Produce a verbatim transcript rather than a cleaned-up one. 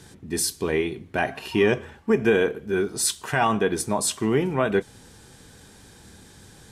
display back here with the, the crown that is not screwing, right? The